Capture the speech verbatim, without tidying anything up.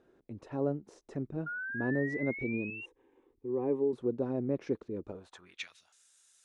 In talents, temper, manners, and opinions, the rivals were diametrically opposed to each other.